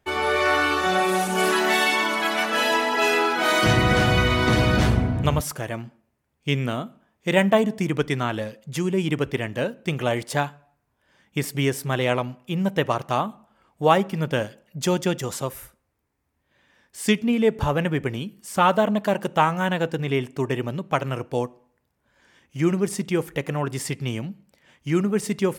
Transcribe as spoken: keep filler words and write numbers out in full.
നമസ്കാരം. ഇന്ന് രണ്ടായിരത്തി ഇരുപത്തിനാല് ജൂലൈ ഇരുപത്തിരണ്ട് തിങ്കളാഴ്ച. എസ് ബി എസ് മലയാളം ഇന്നത്തെ വാർത്ത വായിക്കുന്നത് ജോജോ ജോസഫ്. സിഡ്നിയിലെ ഭവന വിപണി സാധാരണക്കാർക്ക് താങ്ങാനാകാത്ത നിലയിൽ തുടരുമെന്ന് പഠന report. University of technology സിഡ്നിയും university of